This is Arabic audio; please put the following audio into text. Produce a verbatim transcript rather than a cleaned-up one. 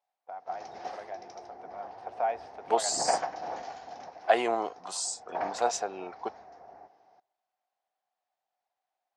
عايز تتفرج عليه مثلا، تبقى مسلسل عايز تتفرج بص عليه؟ اي م... بص المسلسل كنت